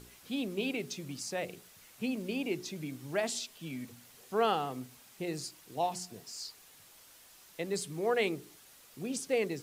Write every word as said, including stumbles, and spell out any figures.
He needed to be saved. He needed to be rescued from his lostness. And this morning, we stand as